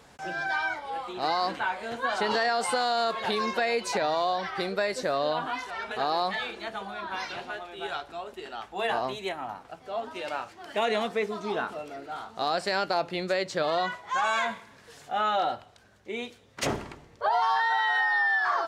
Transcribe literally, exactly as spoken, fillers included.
好，现在要射平飞球，平飞球。好。你要从后面拍，你要拍低了，高一点了。不会啦，低一点好了。高一点了，高一点会飞出去啦。可能啦。好，现在要打平飞球。三、二、一。